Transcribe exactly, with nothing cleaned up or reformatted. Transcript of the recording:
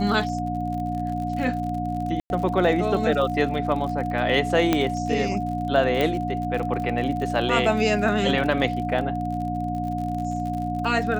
más. Sí, yo tampoco la he visto, pero sí es muy famosa acá. Esa y este, sí. La de Élite, pero porque en Élite sale, ah, también, también. sale una mexicana. Ah, es verdad.